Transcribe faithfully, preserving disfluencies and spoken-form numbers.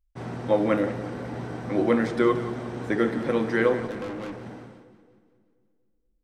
I'm a winner. And what winners do, if they go to competitive drill,